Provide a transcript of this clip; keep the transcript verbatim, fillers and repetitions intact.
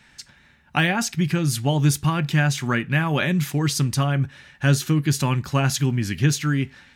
I ask because while this podcast right now and for some time has focused on classical music history,